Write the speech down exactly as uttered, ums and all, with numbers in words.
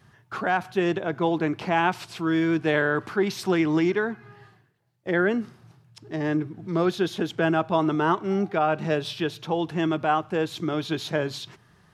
crafted a golden calf through their priestly leader, Aaron. And Moses has been up on the mountain. God has just told him about this. Moses has